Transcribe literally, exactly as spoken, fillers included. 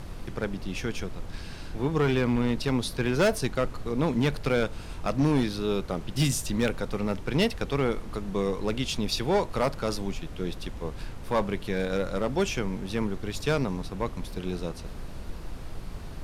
и пробить, еще что-то. Выбрали мы тему стерилизации как, ну, некоторые, одну из там пятидесяти мер, которые надо принять, которые как бы логичнее всего кратко озвучить. То есть, типа, фабрики рабочим, землю крестьянам, а собакам стерилизация.